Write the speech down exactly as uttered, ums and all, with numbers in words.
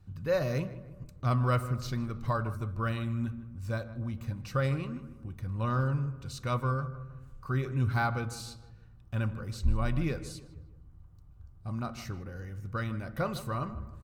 Today, I'm referencing the part of the brain that we can train, we can learn, discover, create new habits, and embrace new ideas. I'm not sure what area of the brain that comes from,